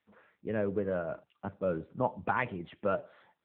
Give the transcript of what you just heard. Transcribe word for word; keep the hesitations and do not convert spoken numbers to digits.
you know, with a, I suppose, not baggage, but